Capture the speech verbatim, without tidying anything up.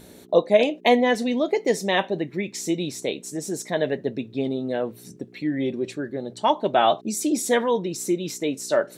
Okay, and as we look at this map of the Greek city-states, this is kind of at the beginning of the period which we're going to talk about, you see several of these city-states start